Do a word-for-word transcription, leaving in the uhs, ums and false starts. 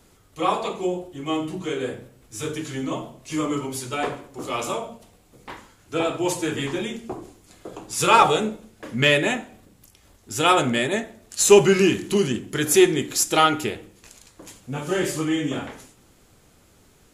Prav tako imam tukaj zateklino, ki vam jo bom sedaj pokazal, da boste vedeli, zraven mene, zraven mene so bili tudi predsednik stranke Naprej Slovenija